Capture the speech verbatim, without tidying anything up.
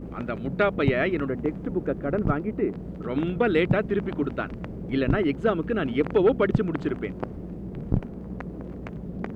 அந்த முட்டா பைய என்னோட டெக்ஸ்ட் புக்கை கடன் வாங்கிட்டு ரொம்ப லேட்டா திருப்பி கொடுத்தான். இல்லனா எக்ஸாமுக்கு நான் எப்பவோ படிச்சு முடிச்சிருப்பேன்.